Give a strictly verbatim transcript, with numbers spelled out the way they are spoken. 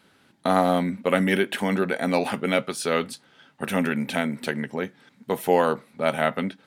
Um, but I made it two hundred eleven episodes, or two hundred ten technically, before that happened.